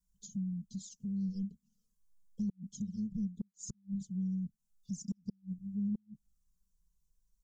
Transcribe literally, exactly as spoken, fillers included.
to describe um, to have a good sounds where he's either running